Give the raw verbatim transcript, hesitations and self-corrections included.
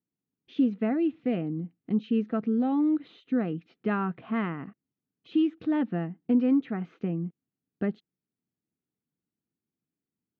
She's very thin, and she's got long, straight, dark hair. She's clever and interesting, but